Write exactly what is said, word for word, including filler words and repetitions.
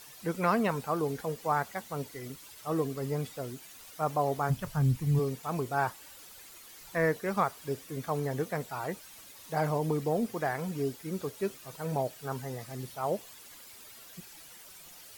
được nói nhằm thảo luận thông qua các văn kiện, thảo luận về nhân sự và bầu Ban chấp hành Trung ương khóa mười ba. Theo kế hoạch được truyền thông nhà nước đăng tải, Đại hội mười bốn của Đảng dự kiến tổ chức vào tháng một năm hai nghìn không trăm hai mươi sáu.